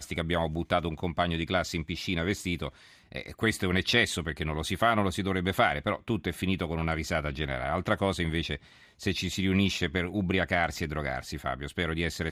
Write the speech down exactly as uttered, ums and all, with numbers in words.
Abbiamo buttato un compagno di classe in piscina vestito, eh, questo è un eccesso perché non lo si fa, non lo si dovrebbe fare, però tutto è finito con una risata generale. Altra cosa invece se ci si riunisce per ubriacarsi e drogarsi, Fabio, spero di essere